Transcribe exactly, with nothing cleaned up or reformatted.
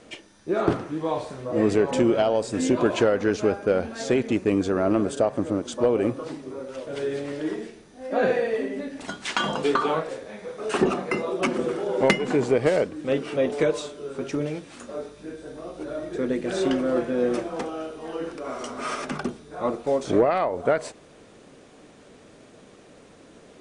Those are two Allison superchargers with uh, safety things around them to stop them from exploding. Oh, this is the head. Made, made cuts for tuning, so they can see where the, how the ports are. Wow, that's